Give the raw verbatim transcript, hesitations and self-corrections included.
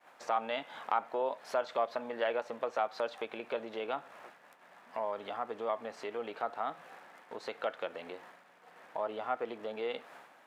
सामने आपको सर्च का ऑप्शन मिल जाएगा। सिंपल से आप सर्च पे क्लिक कर दीजिएगा और यहाँ पे जो आपने सेलो लिखा था उसे कट कर देंगे और यहाँ पे लिख देंगे